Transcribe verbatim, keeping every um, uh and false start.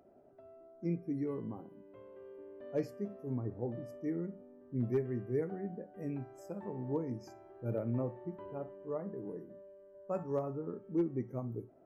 into your mind. I speak through my Holy Spirit in very varied and subtle ways that are not picked up right away, but rather will become the